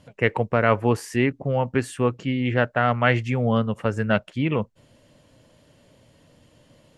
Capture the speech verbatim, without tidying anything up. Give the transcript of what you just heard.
quer comparar você com uma pessoa que já está há mais de um ano fazendo aquilo,